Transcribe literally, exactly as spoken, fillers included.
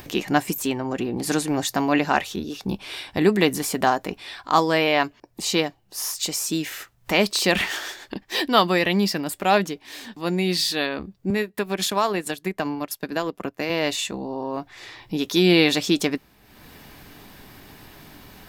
таких на офіційному рівні. Зрозуміло, що там олігархи їхні люблять засідати, але ще з часів Тетчер, ну або і раніше насправді, вони ж не товаришували і завжди там розповідали про те, що які жахіття від